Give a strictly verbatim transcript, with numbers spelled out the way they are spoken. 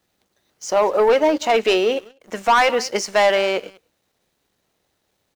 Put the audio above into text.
So with H I V, the virus is very